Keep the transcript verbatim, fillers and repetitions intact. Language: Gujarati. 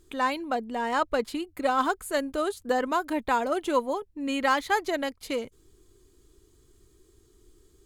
હોટલાઇન બદલાયા પછી ગ્રાહક સંતોષ દરમાં ઘટાડો જોવો નિરાશાજનક છે.